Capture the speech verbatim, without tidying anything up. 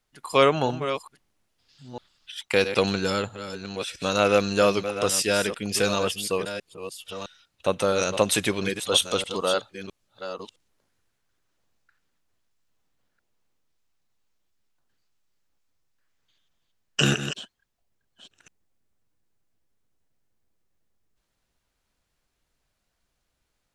Correr o mundo. Acho que é tão melhor. Olha, acho que não há nada melhor do que passear e conhecer novas pessoas. Tanto, tanto sítio bonito para, para explorar.